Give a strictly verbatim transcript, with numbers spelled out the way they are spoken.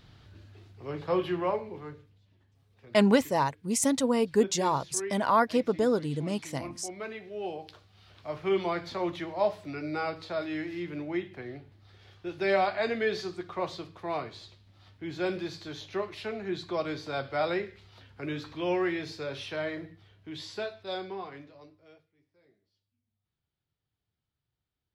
Have I told you wrong? Have I... And with that, we sent away good jobs and our capability to make things. For many walk, of whom I told you often and now tell you even weeping, that they are enemies of the cross of Christ, whose end is destruction, whose God is their belly, and whose glory is their shame, who set their mind on earthly things.